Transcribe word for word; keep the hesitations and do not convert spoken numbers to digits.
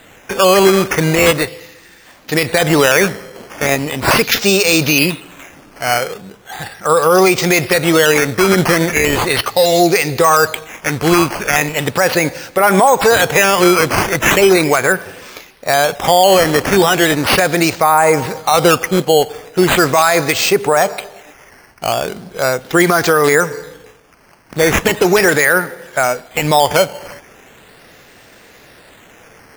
early to mid to mid-February, and in sixty A D, uh, or early to mid-February in Binghamton is, is cold and dark and bleak and, and depressing. But on Malta, apparently it's, it's sailing weather. Uh, Paul and the two hundred seventy-five other people who survived the shipwreck uh, uh, three months earlier, they spent the winter there uh, in Malta.